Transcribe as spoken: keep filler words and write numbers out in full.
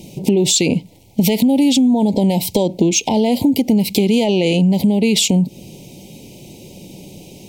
Οι πλούσιοι δεν γνωρίζουν μόνο τον εαυτό τους, αλλά έχουν και την ευκαιρία, λέει, να γνωρίσουν